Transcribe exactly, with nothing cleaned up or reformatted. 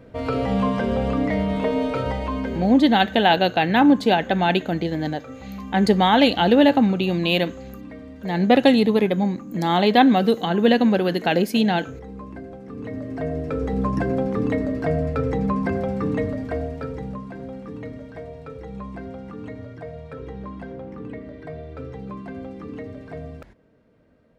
மூன்று நாட்களாக கண்ணாமூச்சி ஆட்டம் ஆடிக்கொண்டிருந்தனர். அன்று மாலை அலுவலகம் முடியும் நேரம். நண்பர்கள் இருவரிடமும் நாளைதான் மது அலுவலகம் வருவது கடைசி நாள்.